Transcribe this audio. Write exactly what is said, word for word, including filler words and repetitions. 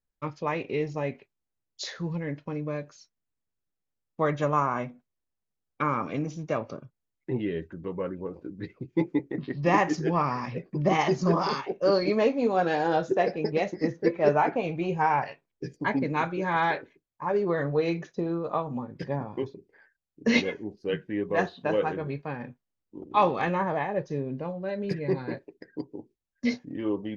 A flight is like two hundred twenty bucks for July. Um, and this is Delta. Yeah, because nobody wants to be. That's why. That's why. Oh, you make me want to uh, second guess this because I can't be hot. I cannot be hot. I be wearing wigs too. Oh my gosh. Nothing sexy about that's that's not gonna be fun. Oh, and I have attitude. Don't let me get hot. You'll be